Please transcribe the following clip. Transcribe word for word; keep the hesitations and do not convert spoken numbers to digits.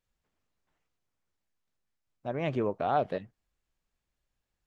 Darwin, equivocate.